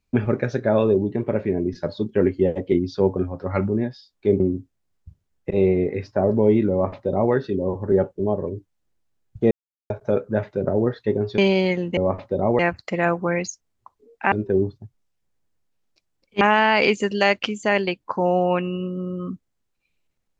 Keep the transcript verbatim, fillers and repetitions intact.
mejor que ha sacado The Weeknd para finalizar su trilogía que hizo con los otros álbumes, que eh, Starboy, luego After Hours y luego Hurry Up Tomorrow. ¿Qué After, de After Hours? ¿Qué canción El de de After Hours After Hours. Ah, te gusta? ah, esa es la que sale con